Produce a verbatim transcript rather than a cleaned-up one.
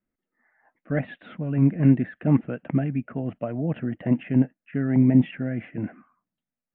Breast swelling and discomfort may be caused by water retention during menstruation.